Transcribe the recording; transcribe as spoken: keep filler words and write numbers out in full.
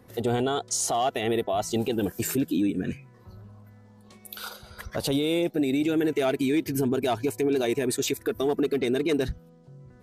जो है ना सात है मेरे पास जिनके अंदर मिट्टी फिल की हुई है मैंने। अच्छा, ये पनीरी जो है मैंने तैयार की हुई थी दिसंबर के आखिरी हफ्ते में लगाई थी। अब इसको शिफ्ट करता हूँ अपने कंटेनर के अंदर